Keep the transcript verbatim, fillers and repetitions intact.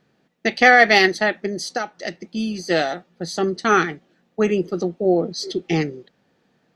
The caravans had been stopped at the Giza for some time, waiting for the wars to end.